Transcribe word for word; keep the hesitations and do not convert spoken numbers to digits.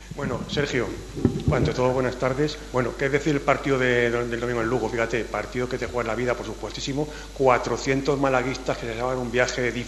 Bueno, Sergio, bueno, ante todo, buenas tardes. Bueno, ¿qué decir el partido de, del domingo en Lugo? Fíjate, partido que te juega la vida, por supuestísimo. cuatrocientos malaguistas que se llevan un viaje difícil.